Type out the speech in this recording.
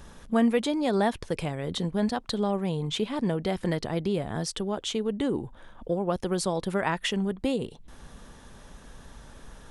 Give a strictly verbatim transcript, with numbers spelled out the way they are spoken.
When Virginia left the carriage and went up to Laureen, she had no definite idea as to what she would do, or what the result of her action would be.